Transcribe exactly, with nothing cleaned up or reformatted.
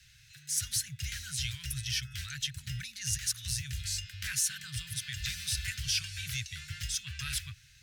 São centenas de ovos de chocolate com brindes exclusivos. Caçada aos ovos perdidos é no Shopping V I P. Sua Páscoa